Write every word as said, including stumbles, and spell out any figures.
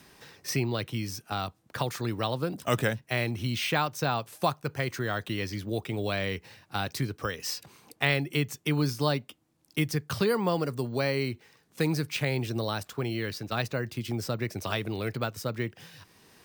seem like he's uh, culturally relevant. Okay. And he shouts out, "Fuck the patriarchy," as he's walking away uh, to the press. And it's it was like, it's a clear moment of the way things have changed in the last twenty years since I started teaching the subject, since I even learned about the subject.